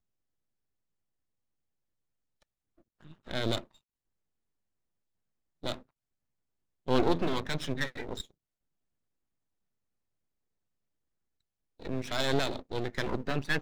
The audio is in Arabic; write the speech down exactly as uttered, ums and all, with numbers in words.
آه لا. لا، هو القطن ما كانش نهائي اصلا. مش عارف، لا لا، اللي كان قدام ساعتها